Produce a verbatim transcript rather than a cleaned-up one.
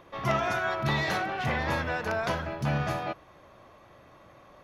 Burn me in Canada.